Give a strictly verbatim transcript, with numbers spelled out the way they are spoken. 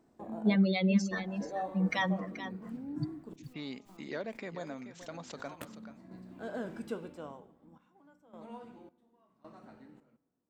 La milanesa, me encanta, me encanta. Y, y ahora que, bueno, estamos tocando, tocando. 예, 예, 그쵸, 그쵸. 뭐 하고 나서